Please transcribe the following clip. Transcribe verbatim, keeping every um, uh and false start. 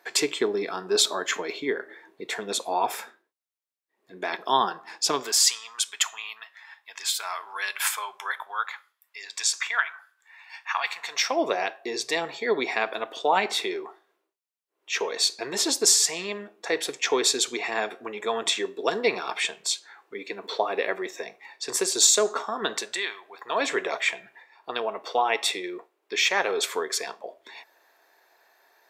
particularly on this archway here. Let me turn this off and back on. Some of the seams between you know, this uh, red faux brickwork is disappearing. How I can control that is down here we have an apply to choice. And this is the same types of choices we have when you go into your blending options, where you can apply to everything. Since this is so common to do with noise reduction, I only want to apply to the shadows, for example.